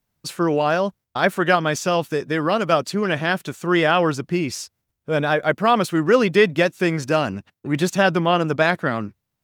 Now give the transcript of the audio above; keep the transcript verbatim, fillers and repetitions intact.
for a while. I forgot myself that they run about two and a half to three hours a piece. And I, I promise we really did get things done. We just had them on in the background.